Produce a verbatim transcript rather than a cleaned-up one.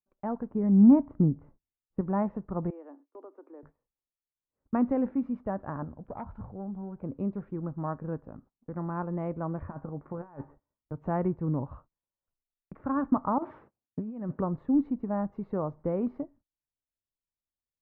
elke keer net niet. Ze blijft het proberen, totdat het lukt. Mijn televisie staat aan. Op de achtergrond hoor ik een interview met Mark Rutte. De normale Nederlander gaat erop vooruit. Dat zei hij toen nog. Ik vraag me af wie in een plantsoensituatie zoals deze